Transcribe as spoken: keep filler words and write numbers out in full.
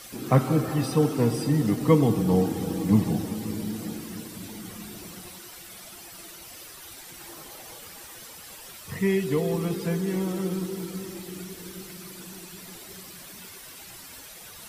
accomplissant ainsi le commandement nouveau. Prions le Seigneur.